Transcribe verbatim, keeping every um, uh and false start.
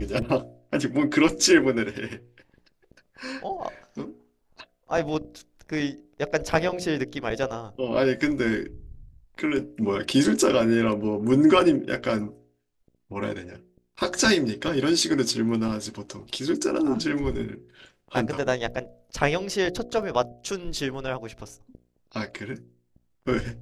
그잖아. 아니 뭔 그런 질문을 해. 어? 응? 아니 뭐 그 약간 장영실 느낌 알잖아. 어 아니 근데 그래 뭐야 기술자가 아니라 뭐 문과님 약간 뭐라 해야 되냐 학자입니까? 이런 식으로 질문하지 보통 기술자라는 아, 질문을 아 근데 난 한다고. 약간 장영실 초점에 맞춘 질문을 하고 싶었어. 아 그래? 왜?